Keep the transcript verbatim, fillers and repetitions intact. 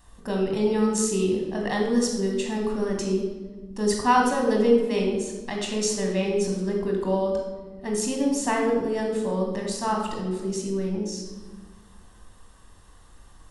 Welcome in yon sea of endless blue tranquility. Those clouds are living things. I trace their veins of liquid gold and see them silently unfold their soft and fleecy wings.